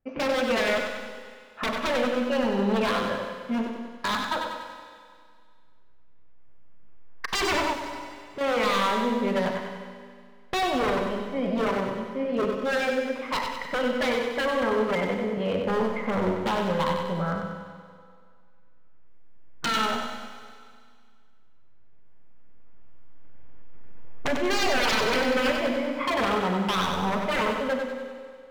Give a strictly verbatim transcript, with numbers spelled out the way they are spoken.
就像那个好看的一部电影一样的，嗯啊，对啊，我就觉得，但有就是有就是有些就是看可以在双龙人的这些工程交易来是吗？啊，我知道有啊，我应该是就是太阳能吧，好像我这个